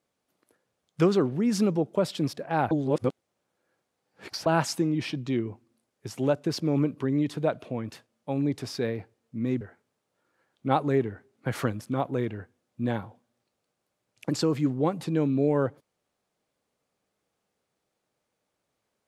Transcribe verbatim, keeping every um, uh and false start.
Those are reasonable questions to ask. The last thing you should do is let this moment bring you to that point only to say, maybe. Not later, my friends, not later, now. And so if you want to know more